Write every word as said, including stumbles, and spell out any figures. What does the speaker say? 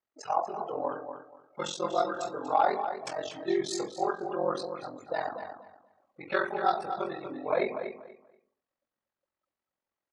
top of the door. Push the lever to the right. As you do, support the door as it comes down. Be careful not to put any weight